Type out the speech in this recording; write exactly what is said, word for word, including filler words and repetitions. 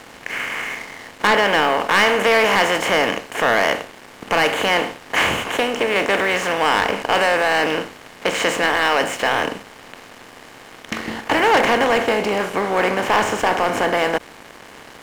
I don't know. I'm very hesitant for it, but I can't, can't give you a good reason why, other than it's just not how it's done. I don't know, I kind of like the idea of rewarding the fastest app on Sunday and the